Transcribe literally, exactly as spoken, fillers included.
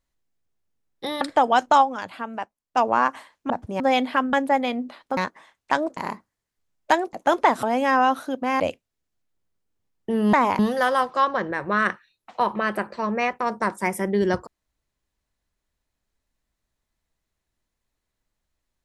อืมแต่ว่าตองอ่ะทำแบบแต่ว่าแบบเนี้ยเน้นทำมันจะเน้นตรงเนี้ยตั้งแต่ตั้งแต่ตั้งแต่เขาง่ายๆว่าคือแม่เด็กอืมแต่แล้วเราก็เหมือนแบบว่าออกมาจากท้องแม่ตอนตัดสายสะดือแล้วก็